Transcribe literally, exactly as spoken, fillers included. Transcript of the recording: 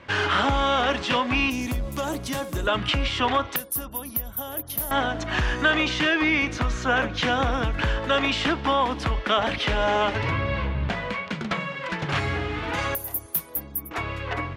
هر جا میری برگرد دلم کی شما تته با یه حرکت نمیشه بی تو سر کرد نمیشه با تو قهر کرد